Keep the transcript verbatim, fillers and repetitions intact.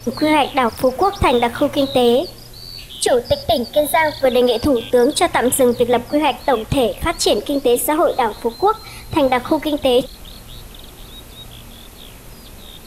Quy hoạch đảo Phú Quốc thành đặc khu kinh tế. Chủ tịch tỉnh Kiên Giang vừa đề nghị Thủ tướng cho tạm dừng việc lập quy hoạch tổng thể phát triển kinh tế xã hội đảo Phú Quốc thành đặc khu kinh tế.